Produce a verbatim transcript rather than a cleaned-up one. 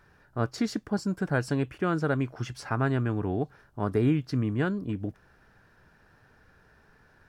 어, 칠십 퍼센트 달성에 필요한 사람이 구십사만여 명으로 어, 내일쯤이면 이 목